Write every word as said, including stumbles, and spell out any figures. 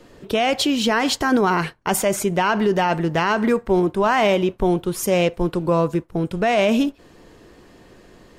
A enquete já está no ar. Acesse w w w ponto a l ponto c e ponto gov ponto b r